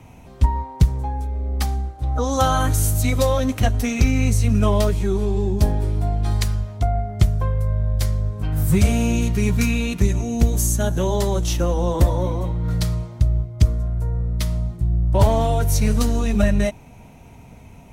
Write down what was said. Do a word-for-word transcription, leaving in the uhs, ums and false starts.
Ластівонька, ти зі мною, вийди, вийди у садочок, поцілуй мене.